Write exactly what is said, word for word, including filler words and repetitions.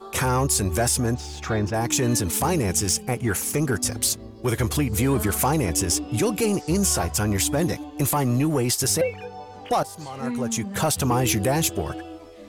Accounts, investments, transactions, and finances at your fingertips. With a complete view of your finances, you'll gain insights on your spending and find new ways to save. Plus, Monarch lets you customize your dashboard.